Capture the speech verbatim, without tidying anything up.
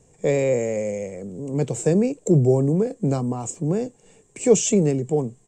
ε, με το Θέμη, κουμπώνουμε να μάθουμε ποιος είναι λοιπόν